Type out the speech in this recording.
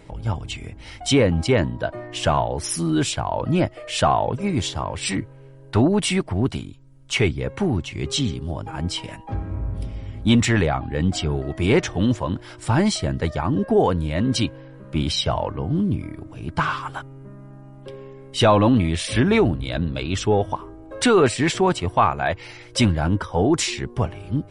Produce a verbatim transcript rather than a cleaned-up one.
要诀，渐渐的少思少念，少遇少事，独居谷底，却也不觉寂寞难遣。因知两人久别重逢，反显得杨过年纪比小龙女为大了。小龙女十六年没说话，这时说起话来竟然口齿不灵，